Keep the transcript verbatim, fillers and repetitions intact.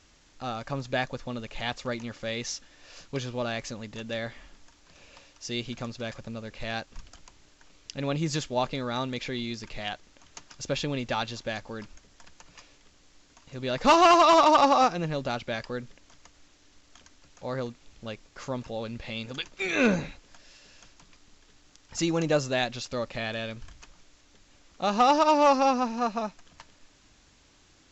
uh, comes back with one of the cats right in your face, which is what I accidentally did there. See, he comes back with another cat. And when he's just walking around, make sure you use a cat, especially when he dodges backward. He'll be like, ha ha ha ha ha, and then he'll dodge backward. Or he'll, like, crumple in pain. He'll be, ugh. See, when he does that, just throw a cat at him. Ah ha ha ha ha ha ha.